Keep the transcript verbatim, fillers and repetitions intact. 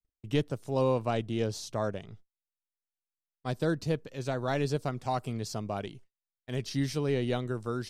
to get the flow of ideas starting. My third tip is I write as if I'm talking to somebody, and it's usually a younger version